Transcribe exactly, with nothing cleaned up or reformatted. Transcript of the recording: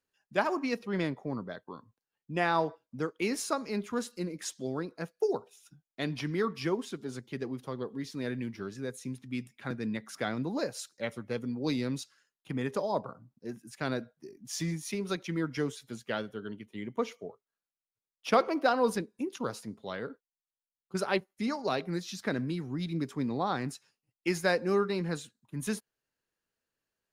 That would be a three-man cornerback room. Now, there is some interest in exploring a fourth. And Jameer Joseph is a kid that we've talked about recently out of New Jersey. That seems to be kind of the next guy on the list after Devin Williams committed to Auburn. It's kind of, it seems like Jameer Joseph is a guy that they're going to continue to push for. Chuck McDonald is an interesting player because I feel like, and it's just kind of me reading between the lines, is that Notre Dame has consistently